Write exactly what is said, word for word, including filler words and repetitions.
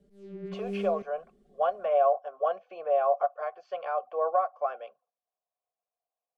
Two children, one male and one female, are practicing outdoor rock climbing.